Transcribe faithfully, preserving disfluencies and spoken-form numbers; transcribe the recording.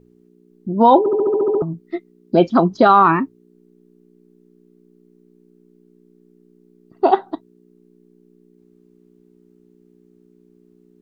Vốn mẹ chồng cho hả?